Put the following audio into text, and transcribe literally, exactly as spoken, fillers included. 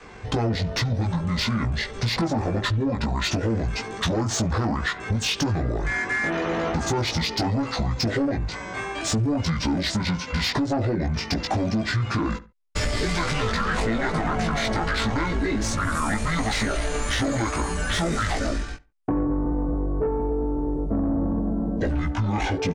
one thousand two hundred museums. Discover how much more there is to Holland. Drive from Harwich with Stena Line, the fastest direct route to Holland. For more details, visit discover holland dot co dot u k. Ontdek je drie traditioneel of heerlijk bierbeslag. Zo lekker, zo equal. Omnipure gaat op